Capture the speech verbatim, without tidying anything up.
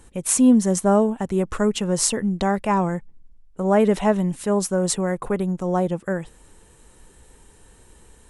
It seems as though, at the approach of a certain dark hour, the light of heaven fills those who are quitting the light of earth.